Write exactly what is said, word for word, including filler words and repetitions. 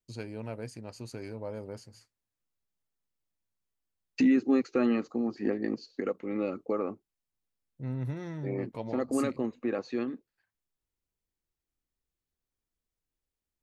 Sucedió una vez y no ha sucedido varias veces. Sí, es muy extraño, es como si alguien se estuviera poniendo de acuerdo. Ujú, Eh, suena como, como una sí, conspiración.